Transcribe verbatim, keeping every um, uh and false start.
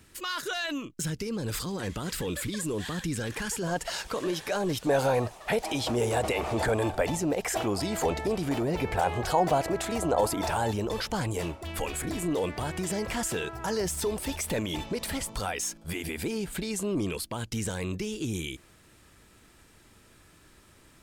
Machen! Seitdem meine Frau ein Bad von Fliesen und Baddesign Kassel hat, komme ich gar nicht mehr rein. Hätte ich mir ja denken können, bei diesem exklusiv und individuell geplanten Traumbad mit Fliesen aus Italien und Spanien. Von Fliesen und Baddesign Kassel. Alles zum Fixtermin mit Festpreis. w w w punkt fliesen Bindestrich baddesign punkt de